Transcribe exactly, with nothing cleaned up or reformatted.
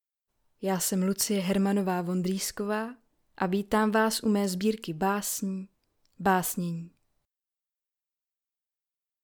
Já jsem Lucie Hermanová Vondrýsková a vítám vás u mé sbírky básní Básnění.